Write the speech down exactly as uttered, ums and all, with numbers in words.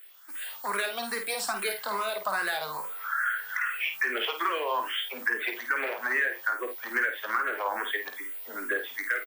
¿O realmente piensan que esto va a dar para largo? Nosotros intensificamos las medidas estas dos primeras semanas, las vamos a intensificar